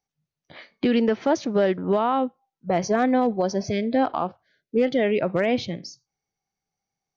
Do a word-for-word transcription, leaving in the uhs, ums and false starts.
During the First World War, Bassano was a center of military operations.